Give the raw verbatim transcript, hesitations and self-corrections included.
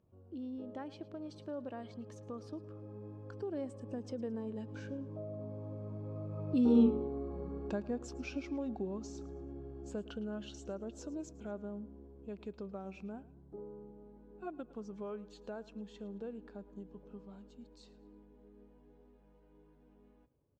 i daj się ponieść wyobraźni w sposób, który jest dla Ciebie najlepszy. I tak jak słyszysz mój głos, zaczynasz zdawać sobie sprawę, jakie to ważne, aby pozwolić dać mu się delikatnie poprowadzić.